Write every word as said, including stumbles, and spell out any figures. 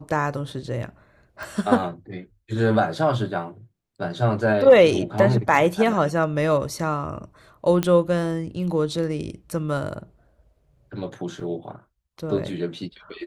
大家都是这样。啊，对，就是晚上是这样的，晚上在对，鲁康但是那边白天好像没有像欧洲跟英国这里这么这么朴实无华，都举对。着啤酒杯